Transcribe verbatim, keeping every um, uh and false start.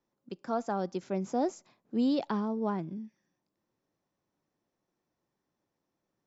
Because our differences, we are one.